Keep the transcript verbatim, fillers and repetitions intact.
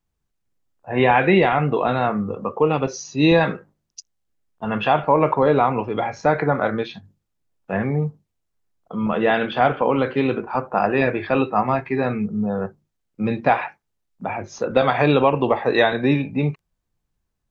هي عاديه عنده، انا ب- باكلها، بس هي انا مش عارف اقول لك هو ايه اللي عامله فيه، بحسها كده مقرمشه. فاهمني؟ أما- يعني مش عارف اقول لك ايه اللي بيتحط عليها بيخلي طعمها كده م- م- من تحت. بحس ده محل برضو بح... يعني دي دي